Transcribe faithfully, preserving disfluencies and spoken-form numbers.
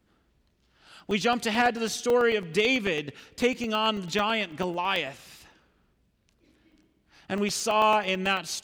We jumped ahead to the story of David taking on the giant Goliath. And we saw in that